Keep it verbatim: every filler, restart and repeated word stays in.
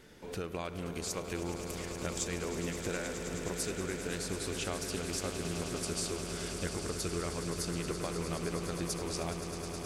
Vládní legislativu přejdou i některé procedury, které jsou součástí legislativního procesu, jako procedura hodnocení dopadu na byrokratickou zátěž.